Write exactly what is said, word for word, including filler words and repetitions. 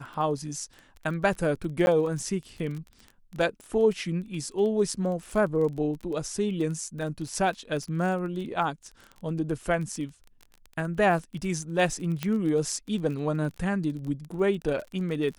houses, and better to go and seek him, that fortune is always more favorable to assailants than to such as merely act on the defensive, and that it is less injurious even when attended with greater immediate